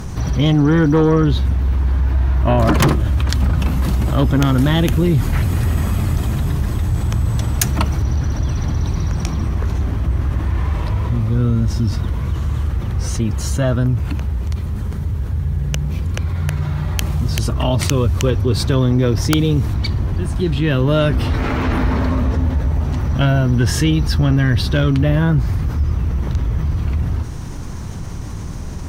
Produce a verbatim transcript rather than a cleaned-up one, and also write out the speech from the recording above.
and rear doors are open automatically. There you go. This is seat seven. This is also equipped with stow and go seating. This gives you a look of the seats when they're stowed down.